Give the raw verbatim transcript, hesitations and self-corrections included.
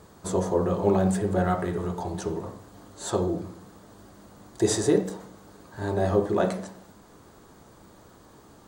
So for the online firmware update of the controller. So this is it, and I hope you like it.